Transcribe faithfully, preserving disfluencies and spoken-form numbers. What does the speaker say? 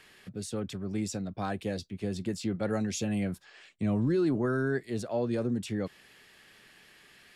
episode to release on the podcast because it gets you a better understanding of, you know, really where is all the other material